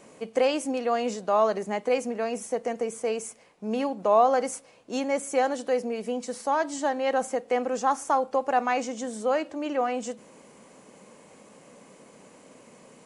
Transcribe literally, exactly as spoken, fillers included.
de três milhões de dólares, né? três milhões e setenta e seis mil dólares, e nesse ano de dois mil e vinte, só de janeiro a setembro, já saltou para mais de dezoito milhões de dólares.